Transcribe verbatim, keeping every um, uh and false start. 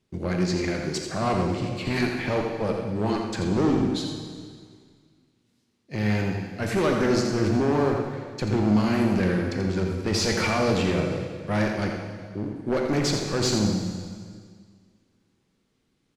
Why does he have this problem? He can't help but want to lose. And I feel like there's there's more to be mined there in terms of the psychology of it, right? Like, what makes a person